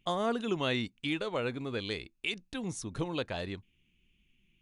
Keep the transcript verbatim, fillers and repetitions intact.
ആളുകളുമായി ഇടപഴകുന്നതല്ലേ ഏറ്റവും സുഖമുള്ള കാര്യം.